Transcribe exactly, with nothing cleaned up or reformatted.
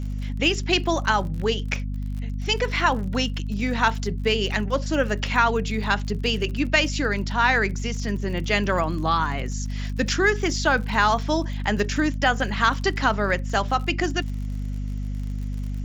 These people are weak. Think of how weak you have to be and what sort of a coward you have to be that you base your entire existence and agenda on lies. The truth is so powerful, and the truth doesn't have to cover itself up because the